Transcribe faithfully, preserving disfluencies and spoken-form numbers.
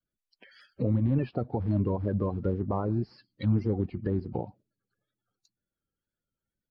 Um menino está correndo ao redor das bases em um jogo de beisebol.